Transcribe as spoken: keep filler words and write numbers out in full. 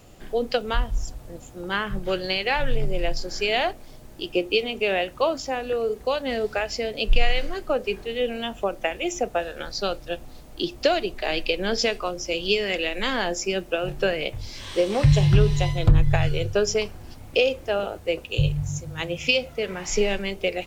puntos más, más vulnerables de la sociedad y que tiene que ver con salud, con educación y que además constituyen una fortaleza para nosotros, histórica, y que no se ha conseguido de la nada, ha sido producto de, de muchas luchas en la calle. Entonces, esto de que se manifieste masivamente la